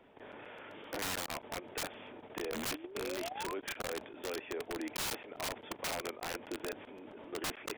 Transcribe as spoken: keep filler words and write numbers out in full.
Ja, und dass der Westen nicht zurückscheut, solche Oligarchen aufzubauen und einzusetzen, reflektiert